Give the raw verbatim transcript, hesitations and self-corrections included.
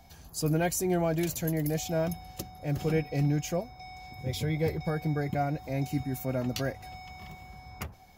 So the next thing you want to do is turn your ignition on and put it in neutral. Make sure you get your parking brake on and keep your foot on the brake.